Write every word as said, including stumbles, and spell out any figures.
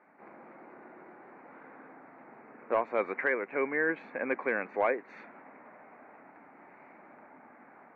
It also has the trailer tow mirrors and the clearance lights.